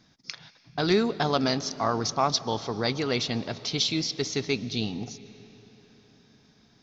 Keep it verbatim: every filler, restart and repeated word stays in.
A L U elements are responsible for regulation of tissue-specific genes.